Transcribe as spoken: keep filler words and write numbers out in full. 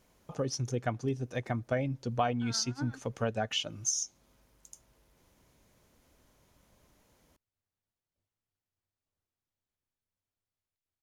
recently completed a campaign to buy new seating for productions.